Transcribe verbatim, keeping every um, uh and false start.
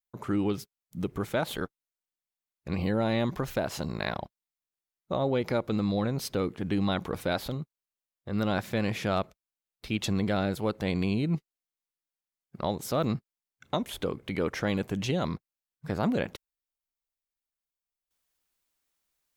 crew was the professor. And here I am professing now. So I'll wake up in the morning stoked to do my professing, and then I finish up teaching the guys what they need. And all of a sudden, I'm stoked to go train at the gym, because I'm going to